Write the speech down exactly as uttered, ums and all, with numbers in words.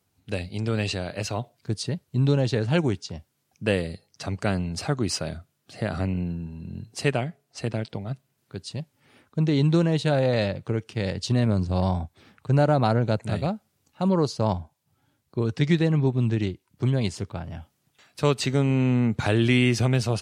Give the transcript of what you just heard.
네, 인도네시아에서. 그렇지? 인도네시아에 살고 있지? 네, 잠깐 살고 있어요. 한 세 달? 세 달 동안? 그렇지? 근데 인도네시아에 그렇게 지내면서 그 나라 말을 갖다가 네. 함으로써 그 득유되는 부분들이 분명히 있을 거 아니야. 저 지금 발리 섬에서